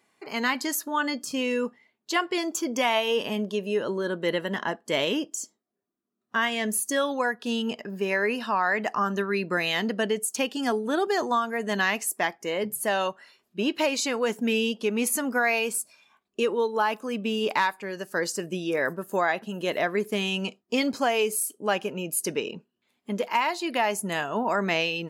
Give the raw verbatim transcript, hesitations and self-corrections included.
And I just wanted to jump in today and give you a little bit of an update. I am still working very hard on the rebrand, but it's taking a little bit longer than I expected. So be patient with me. Give me some grace. It will likely be after the first of the year before I can get everything in place like it needs to be. And as you guys know, or may